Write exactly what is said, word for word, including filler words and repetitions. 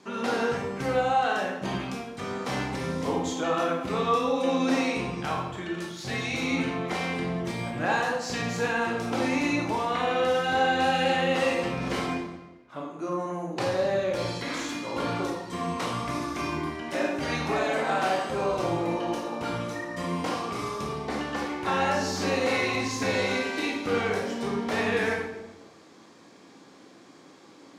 Start floating out to sea, and that's exactly why I'm gonna wear a snorkel everywhere I go. I say safety first, prepare.